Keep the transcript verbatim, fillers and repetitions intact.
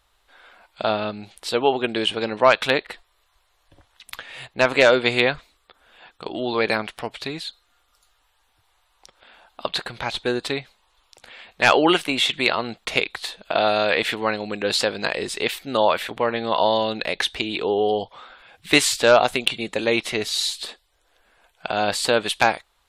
Um, so what we're going to do is we're going to right click, navigate over here, go all the way down to properties, up to compatibility. Now all of these should be unticked uh, if you're running on Windows seven, that is. If not, if you're running on X P or Vista, I think you need the latest uh, service pack